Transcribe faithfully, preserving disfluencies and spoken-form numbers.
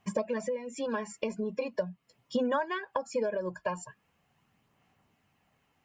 Esta clase de enzimas es nitrito, quinona oxidorreductasa.